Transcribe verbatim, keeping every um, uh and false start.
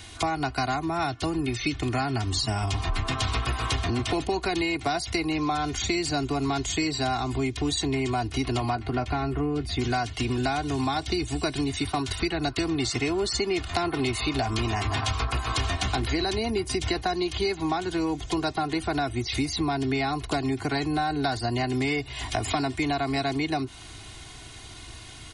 fanakarama ataony fitondrana amin'izao. Ny popoka ny basy teny Mandro Seza, Antoany Mandro Seza, Ambohiposy ny manodidina ao Malotolakandro, Jiolahy Dimila no maty vokatry ny fifampitovirana teo amin'izy ireo sy ny mpitandro ny filaminana. Anvelany ny tsipika tany Kiev maly ireo mpitondra tandrefana vitsivitsy manome antoka ny Ukraine laza ny anome fanampiana ara-miaramila